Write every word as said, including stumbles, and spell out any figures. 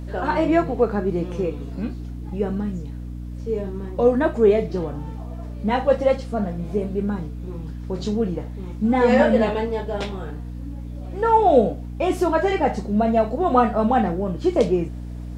Ah, ebyokukwe kabireke. Yamanya. Yamanya. Olunaku yajja wano. Nakwatira kifaananyi zembi manyi. Okiwulira. N'amanya ga mwana. No, ensonga teri kati kumanya kuba omwana omwana wono kitegeeza.